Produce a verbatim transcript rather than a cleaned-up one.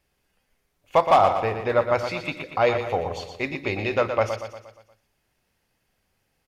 Fa parte della Pacific Air Force e dipende dal Pacific